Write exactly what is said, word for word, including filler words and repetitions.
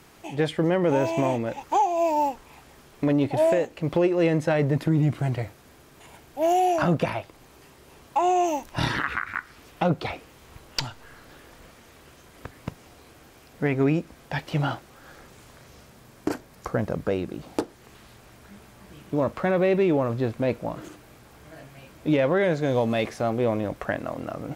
Just remember this moment when you could fit completely inside the three D printer. Okay. Okay. Ready to go eat? Back to your mom. Print a baby. You want to print a baby? Or you want to just make one? Yeah, we're just gonna go make some. We don't need to print no nothing.